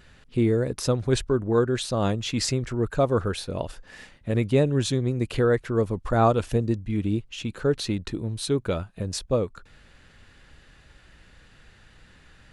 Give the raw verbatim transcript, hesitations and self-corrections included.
Here, at some whispered word or sign, she seemed to recover herself, and again resuming the character of a proud, offended beauty, she curtsied to Umsuka and spoke.